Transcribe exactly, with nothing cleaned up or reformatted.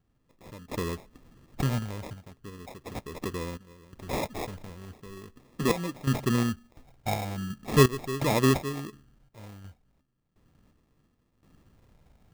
That makes sense to me. Um, services, obviously,